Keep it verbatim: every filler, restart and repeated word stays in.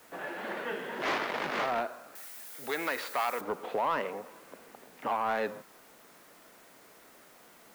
Uh, when they started replying, I